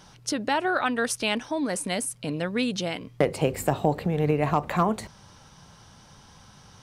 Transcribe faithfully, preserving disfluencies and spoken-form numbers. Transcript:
to better understand homelessness in the region. It takes the whole community to help count.